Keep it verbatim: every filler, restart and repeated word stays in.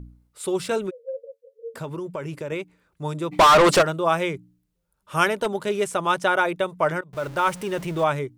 Social media ते ख़बरूं पढ़ी करे मुंहिंजो पारो चढ़ंदो आहे। हाणे त मूंखे इहे समाचार आइटम पढ़णु बर्दाश्त ई न थींदो आहे।